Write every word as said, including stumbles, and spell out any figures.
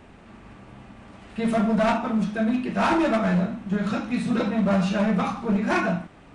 के फरमुदात पर मुश्तमिल किताब में बाकायदा जो खत की सूरत में बादशाह वक्त को लिखा था